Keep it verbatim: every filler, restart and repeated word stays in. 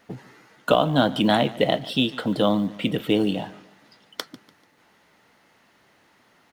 Gardner denied that he condoned pedophilia.